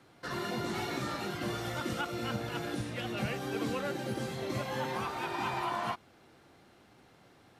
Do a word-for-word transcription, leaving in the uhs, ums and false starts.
You got that right? In the water?